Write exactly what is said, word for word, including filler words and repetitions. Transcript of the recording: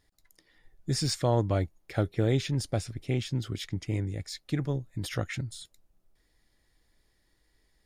This is followed by calculation specifications which contain the executable instructions.